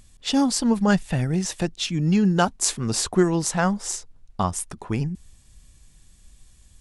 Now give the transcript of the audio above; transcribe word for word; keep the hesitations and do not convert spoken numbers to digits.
"Shall some of my fairies fetch you new nuts from the squirrel's house?" asked the Queen.